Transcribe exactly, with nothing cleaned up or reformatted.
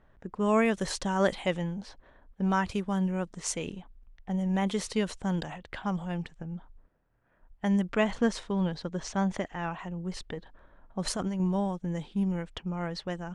the glory of the starlit heavens, the mighty wonder of the sea, and the majesty of thunder had come home to them, and the breathless fullness of the sunset hour had whispered of something more than the humour of tomorrow's weather.